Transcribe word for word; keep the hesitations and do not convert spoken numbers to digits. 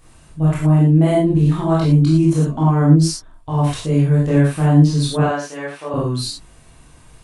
But when men be hot in deeds of arms, oft they hurt their friends as well as their foes.